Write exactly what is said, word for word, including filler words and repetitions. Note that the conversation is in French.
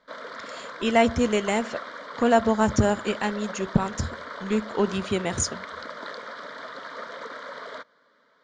Il a été l'élève, collaborateur et ami du peintre Luc Olivier Merson.